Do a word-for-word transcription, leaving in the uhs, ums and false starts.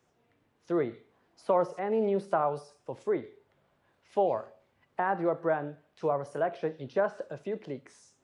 Three, source any new styles for free. Four, add your brand to our selection in just a few clicks.